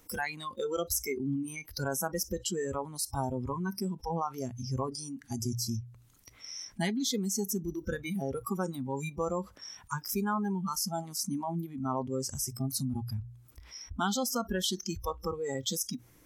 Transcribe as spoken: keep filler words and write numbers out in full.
krajinou Európskej únie, ktorá zabezpečuje rovnosť párov rovnakého pohlavia, ich rodín a detí. Najbližšie mesiace budú prebiehať rokovania vo výboroch a k finálnemu hlasovaniu v snemovni by malo dôjsť asi koncom roka. Manželstva pre všetkých podporuje aj Český